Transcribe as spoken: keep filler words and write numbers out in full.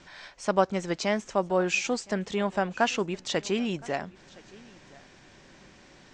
Sobotnie zwycięstwo było już szóstym triumfem Kaszubi w trzeciej lidze.